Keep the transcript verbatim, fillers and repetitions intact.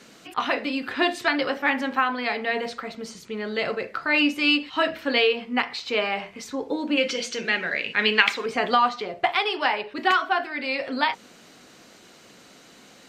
I hope that you could spend it with friends and family. I know this Christmas has been a little bit crazy. Hopefully next year this will all be a distant memory. I mean, that's what we said last year. But anyway, without further ado, let's